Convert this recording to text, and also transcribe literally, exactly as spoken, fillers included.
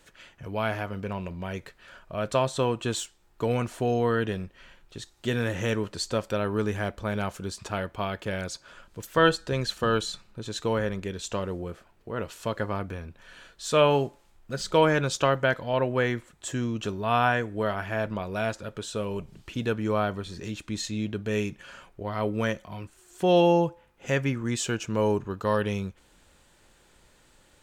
and why I haven't been on the mic. Uh, it's also just going forward and just getting ahead with the stuff that I really had planned out for this entire podcast. But first things first, let's just go ahead and get it started with where the fuck have I been? So let's go ahead and start back all the way to July, where I had my last episode, P W I versus H B C U debate, where I went on full heavy research mode regarding